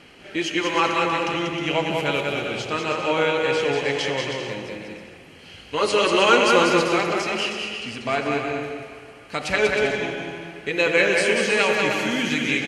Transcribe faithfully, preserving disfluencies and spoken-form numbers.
is uw maatregel die Rockefeller Gruppe, Standard Oil, S O, Exxon kennt. neunzehnhundertneunundzwanzig trafen sich diese beiden Kartellgruppen in der Welt so sehr auf die Füße gegen